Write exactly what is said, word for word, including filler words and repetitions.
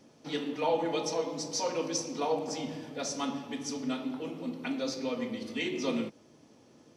Ihrem Glauben, Überzeugungspseudowissen glauben Sie, dass man mit sogenannten Un- und Andersgläubigen nicht reden soll.